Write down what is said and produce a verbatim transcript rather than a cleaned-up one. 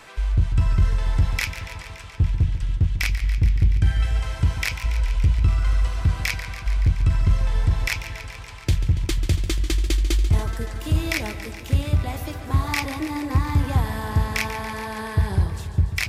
Elke keer, elke keer blijf ik maar rennen naar jou.